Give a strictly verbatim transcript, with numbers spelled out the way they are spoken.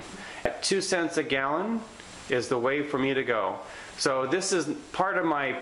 At two cents a gallon is the way for me to go. So this is part of my